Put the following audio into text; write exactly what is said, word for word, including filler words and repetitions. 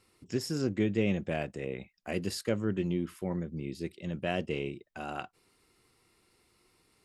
This is a good day and a bad day. I discovered a new form of music. In a bad day, uh,